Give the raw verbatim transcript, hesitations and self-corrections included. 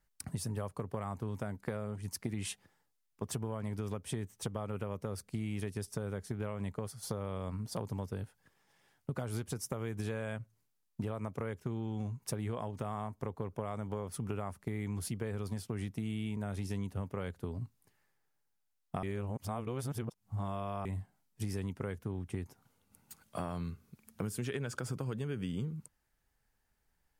když jsem dělal v korporátu, tak vždycky, když potřeboval někdo zlepšit třeba dodavatelský řetězce, tak si vybral někoho z, z automotiv. Dokážu si představit, že dělat na projektu celého auta pro korporát nebo subdodávky musí být hrozně složitý na řízení toho projektu. A dlouho jsem si a řízení projektu učit. Um, a myslím, že i dneska se to hodně vyvíjí.